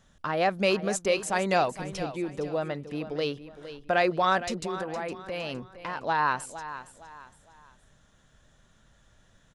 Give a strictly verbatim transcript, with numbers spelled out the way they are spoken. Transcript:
I have made mistakes, I know, continued the woman feebly, but I want to do the right thing at last.